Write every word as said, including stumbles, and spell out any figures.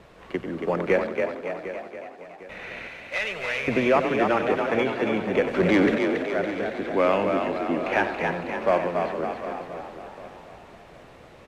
Give you one guess. Anyway, the opera did not get finished, didn't even get produced as well, because the casting problems were